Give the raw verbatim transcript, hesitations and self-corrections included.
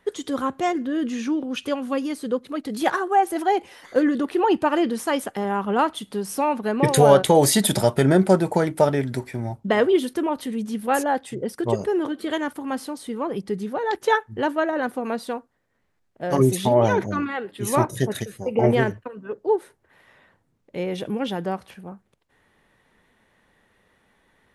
Tu te rappelles de, du jour où je t'ai envoyé ce document, il te dit, ah ouais, c'est vrai, euh, le document, il parlait de ça et ça. Alors là, tu te sens Et vraiment... toi, euh, toi aussi, tu te rappelles même pas de quoi il parlait, le document. Bah oui, justement, tu lui dis, voilà, tu... est-ce que tu Ouais. peux me retirer l'information suivante? Et il te dit, voilà, tiens, là, voilà l'information. Euh, Non, ils c'est sont, ouais, génial quand ouais. même, tu Ils sont vois. très Ça très te fait forts. En gagner un vrai. temps de ouf. Et j- moi, j'adore, tu vois.